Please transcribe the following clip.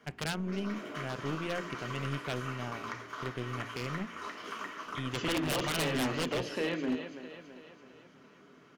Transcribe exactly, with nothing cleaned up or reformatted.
a Kremlin, la rubia, que también es hija de una, creo que de una G M. Y después sí, dos G M.